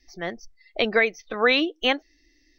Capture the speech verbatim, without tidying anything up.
in grades three and